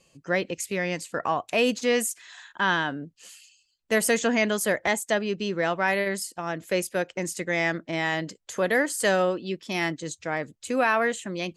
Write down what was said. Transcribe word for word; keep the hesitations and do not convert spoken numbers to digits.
great experience for all ages. Um, their social handles are S W B Rail Riders on Facebook, Instagram, and Twitter. So you can just drive two hours from Yankee